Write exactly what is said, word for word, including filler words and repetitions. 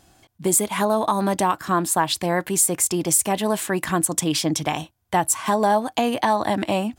Visit helloalma.com slash therapy60 to schedule a free consultation today. That's hello, A L M A